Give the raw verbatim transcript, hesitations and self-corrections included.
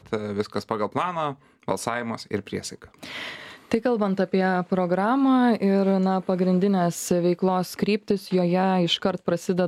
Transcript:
viskas pagal planą, balsavimas ir priesaika. Tai kalbant apie programą ir na, pagrindinės veiklos kryptis, joje iškart prasideda